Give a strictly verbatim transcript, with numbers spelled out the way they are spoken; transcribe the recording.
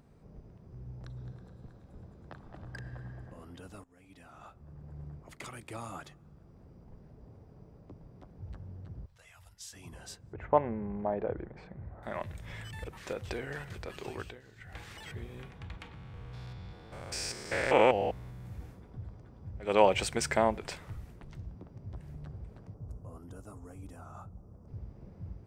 Under the radar. I've got a guard. They haven't seen us. Which one might I be missing? Hang on. Got that there, got that over there. Three. Oh. I got all, I just miscounted. Under the radar.